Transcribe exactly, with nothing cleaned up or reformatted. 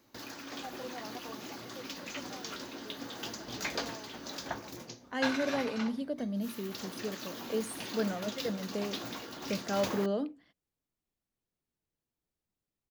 La primera, una pregunta. ¿Ese, ese mole de papa criolla, cómo es ese mole? Ay, es verdad, en México también hay ceviche, es cierto. Es, bueno, básicamente pescado crudo